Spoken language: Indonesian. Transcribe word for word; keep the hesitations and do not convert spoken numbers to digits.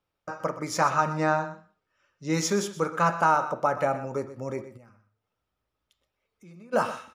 perpisahannya, Yesus berkata kepada murid-muridnya, "Inilah